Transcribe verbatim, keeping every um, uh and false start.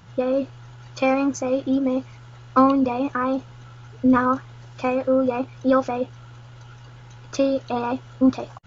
Yea, tearing say e me, on day I now, te u ye, io fe, t a ute.